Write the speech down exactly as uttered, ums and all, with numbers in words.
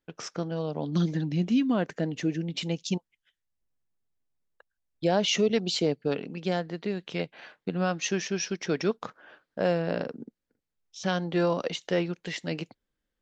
Kıskanıyorlar ondandır. Ne diyeyim artık hani çocuğun içine kin. Ya şöyle bir şey yapıyor. Bir geldi diyor ki bilmem şu şu şu çocuk eee, sen diyor işte yurt dışına git